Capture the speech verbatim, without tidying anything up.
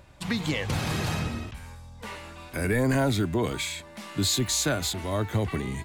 begin. At Anheuser-Busch, the success of our company